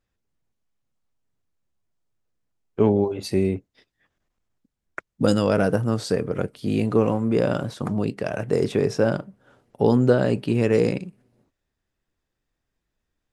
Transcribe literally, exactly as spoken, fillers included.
Uy, sí. Bueno, baratas no sé, pero aquí en Colombia son muy caras. De hecho, esa Honda X R